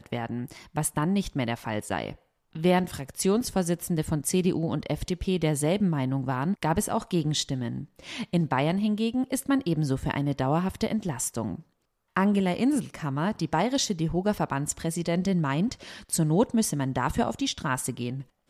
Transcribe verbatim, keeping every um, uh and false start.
werden, was dann nicht mehr der Fall sei. Während Fraktionsvorsitzende von C D U und F D P derselben Meinung waren, gab es auch Gegenstimmen. In Bayern hingegen ist man ebenso für eine dauerhafte Entlastung. Angela Inselkammer, die bayerische DEHOGA-Verbandspräsidentin, meint, zur Not müsse man dafür auf die Straße gehen.